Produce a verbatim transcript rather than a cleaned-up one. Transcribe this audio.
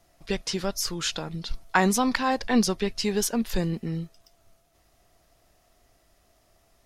Objektiver Zustand, Einsamkeit ein subjektives Empfinden.